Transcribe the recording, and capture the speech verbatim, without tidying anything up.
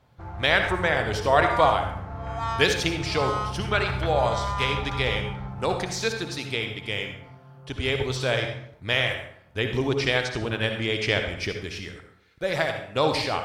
Man for man, the starting five. This team showed too many flaws game to game, no consistency game to game, to be able to say, man, they blew a chance to win an N B A championship this year. They had no shot.